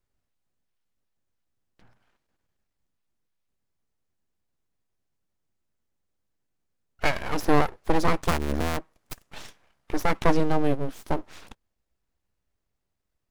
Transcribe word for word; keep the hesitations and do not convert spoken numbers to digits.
Eh, o sea, pero esa que, esa casi no me gusta.